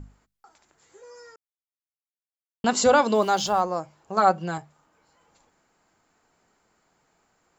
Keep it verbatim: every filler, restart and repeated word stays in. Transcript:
она все равно нажала ладно